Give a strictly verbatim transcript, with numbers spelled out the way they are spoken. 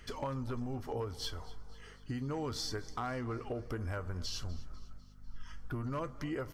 on the move also. He knows that I will open heaven soon. Do not be afraid.